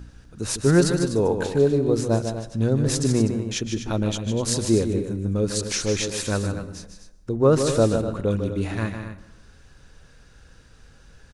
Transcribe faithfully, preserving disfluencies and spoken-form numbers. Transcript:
But the spirit of the law clearly was that no misdemeanor should be punished more severely than the most atrocious felonies. The worst felon could only be hanged.